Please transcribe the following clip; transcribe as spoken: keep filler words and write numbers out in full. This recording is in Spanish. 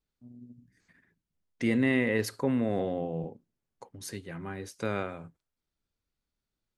Tiene, es como, ¿cómo se llama esta?